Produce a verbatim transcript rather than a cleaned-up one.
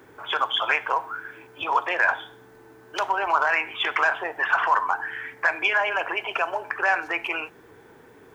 obsoleto y goteras. No podemos dar inicio a clases de esa forma. También hay una crítica muy grande que el